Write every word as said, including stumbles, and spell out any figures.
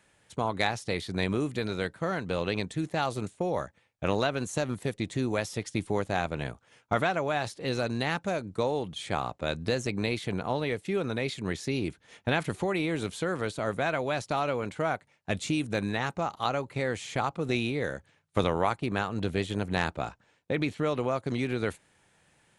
small gas station. They moved into their current building in two thousand four at eleven seven fifty-two West sixty-fourth Avenue. Arvada West is a Napa Gold Shop, a designation only a few in the nation receive. And after forty years of service, Arvada West Auto and Truck achieved the Napa Auto Care Shop of the Year for the Rocky Mountain Division of Napa. They'd be thrilled to welcome you to their